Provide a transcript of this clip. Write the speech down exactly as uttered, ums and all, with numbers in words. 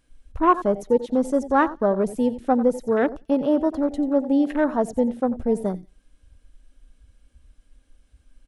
Profits which Missus Blackwell received from this work enabled her to relieve her husband from prison.